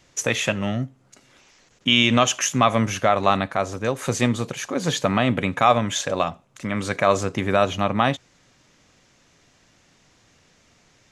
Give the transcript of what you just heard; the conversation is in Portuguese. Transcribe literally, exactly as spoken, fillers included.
PlayStation um. E nós costumávamos jogar lá na casa dele, fazíamos outras coisas também, brincávamos, sei lá, tínhamos aquelas atividades normais.